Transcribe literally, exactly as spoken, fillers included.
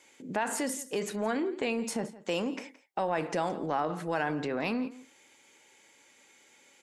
that's just, it's one thing to think, oh, I don't love what I'm doing.